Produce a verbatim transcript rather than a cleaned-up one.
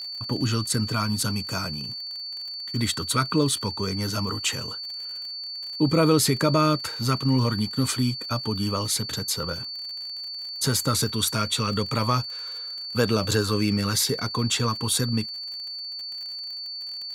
a použil centrální zamykání. Když to cvaklo, spokojeně zamručel. Upravil si kabát, zapnul horní knoflík a podíval se před sebe. Cesta se tu stáčela doprava, vedla březovými lesy a končila po sedmi.